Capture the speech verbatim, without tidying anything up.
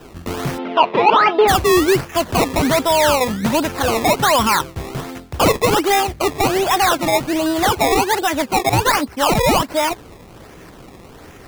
बहुत अच्छा लगा तो हाँ मुझे इससे भी अगर आप